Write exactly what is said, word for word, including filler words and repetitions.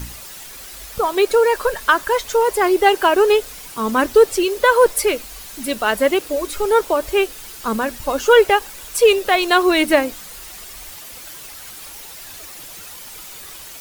টমেটোর এখন আকাশ ছোঁয়া চাহিদার কারণে আমার তো চিন্তা হচ্ছে যে বাজারে পৌঁছানোর পথে আমার ফসলটা ছিনতাই না হয়ে যায়।